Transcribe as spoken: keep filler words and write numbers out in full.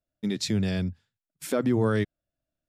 to tune in. February,